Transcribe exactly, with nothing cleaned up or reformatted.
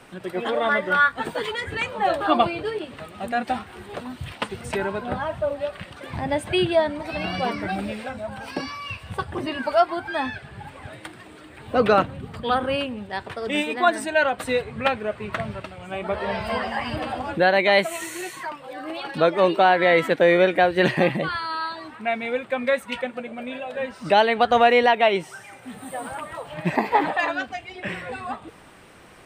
Taga-pura na to. Ito din ang slide daw. Ito ba? Ata, ata. six zero ba ito? Anastian, mo sa kanilpan. Sakto sila pag-abot na. Taga? Klaring. Nakataod na sila. Ikuan sila rap. Si vlog rap. Ikuan rap naman. Naibat yung... Dara guys. Bagong ka guys. Ito yung welcome sila guys. Na may welcome guys. Gikan pa ni Manila guys. Galing pa to Manila guys.